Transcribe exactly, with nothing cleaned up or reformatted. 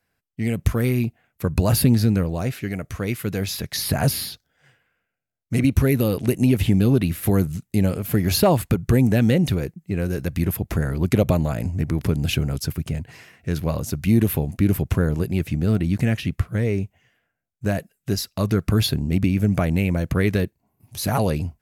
You're going to pray for blessings in their life. You're going to pray for their success. Maybe pray the litany of humility for, you know, for yourself, but bring them into it. You know, the, the beautiful prayer. Look it up online. Maybe we'll put it in the show notes if we can as well. It's a beautiful, beautiful prayer, litany of humility. You can actually pray that this other person, maybe even by name, I pray that Sally